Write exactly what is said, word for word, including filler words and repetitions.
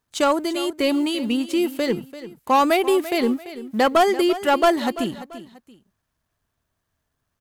ચૌદની તેમની બીજી film comedy film double દી ટ્રબલ હતી.